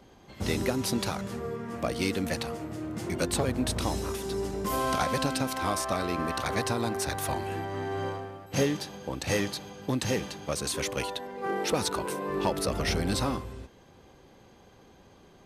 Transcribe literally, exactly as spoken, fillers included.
Den ganzen Tag, bei jedem Wetter. Überzeugend traumhaft. drei Wettertaft Haarstyling mit drei Wetter Langzeitformel. Hält und hält und hält, was es verspricht. Schwarzkopf, Hauptsache schönes Haar.